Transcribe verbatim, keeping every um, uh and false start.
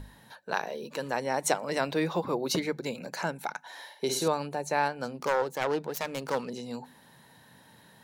来跟大家讲了讲对于《后会无期》这部电影的看法，也希望大家能够在微博下面跟我们进行